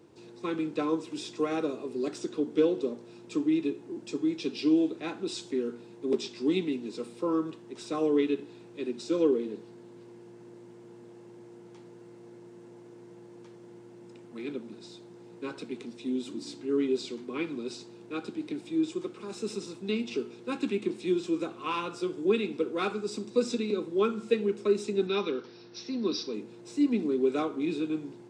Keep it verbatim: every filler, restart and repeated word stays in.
climbing down through strata of lexical buildup to, read it, to reach a jeweled atmosphere in which dreaming is affirmed, accelerated, and exhilarated. Randomness, not to be confused with spurious or mindless, not to be confused with the processes of nature, not to be confused with the odds of winning, but rather the simplicity of one thing replacing another, seamlessly, seemingly without reason and